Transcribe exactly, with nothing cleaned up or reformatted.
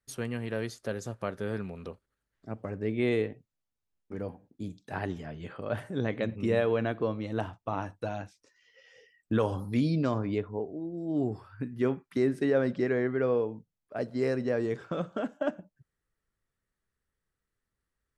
Sueños ir a visitar esas partes del mundo. Aparte que, bro, Italia, viejo. La cantidad de Ujú. buena comida, las pastas, los vinos, viejo. Uh, yo pienso ya me quiero ir, pero ayer ya, viejo.